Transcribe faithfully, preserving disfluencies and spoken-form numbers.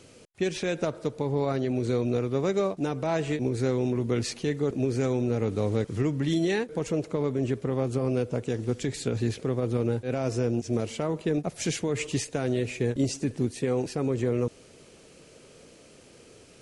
Pierwszy etap to powołanie Muzeum Narodowego na bazie Muzeum Lubelskiego, Muzeum Narodowe w Lublinie. Początkowo będzie prowadzone, tak jak dotychczas jest prowadzone, razem z marszałkiem, a w przyszłości stanie się instytucją samodzielną.